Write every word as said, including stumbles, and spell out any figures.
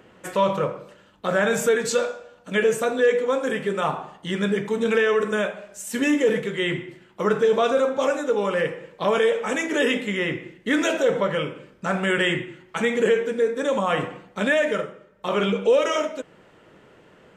സ്തോത്രം. അതനുസരിച്ച് അങ്ങയുടെ സന്നിധിയിലേക്ക് വന്നിരിക്കുന്ന ഈ നിന്റെ കുഞ്ഞുങ്ങളെ അവിടുന്ന് സ്വീകരിക്കുകയും അവിടുത്തെ വചനം പറഞ്ഞതുപോലെ അവരെ അനുഗ്രഹിക്കുകയും ഇന്നത്തെ പകൽ നന്മയുടെയും അനുഗ്രഹത്തിന്റെ ദിനമായി അനേകർ അവരിൽ ഓരോരുത്തർ